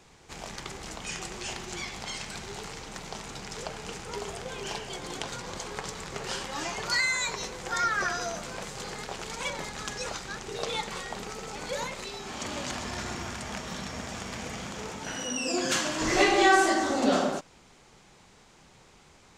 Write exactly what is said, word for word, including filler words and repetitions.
Très bien, cette roue.